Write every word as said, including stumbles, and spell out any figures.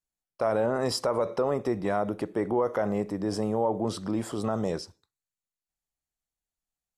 Taran estava tão entediado que pegou a caneta e desenhou alguns glifos na mesa.